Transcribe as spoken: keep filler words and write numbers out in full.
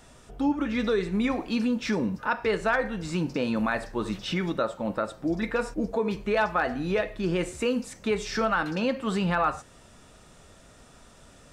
Outubro de dois mil e vinte e um. Apesar do desempenho mais positivo das contas públicas, o comitê avalia que recentes questionamentos em relação